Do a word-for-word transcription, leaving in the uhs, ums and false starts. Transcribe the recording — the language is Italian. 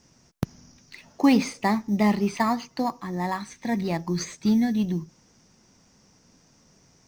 Questa dà risalto alla lastra di Agostino di Dù.